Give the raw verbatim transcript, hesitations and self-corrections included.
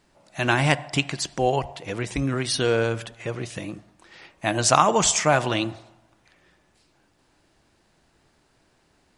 And I had tickets bought, everything reserved, everything. And as I was traveling,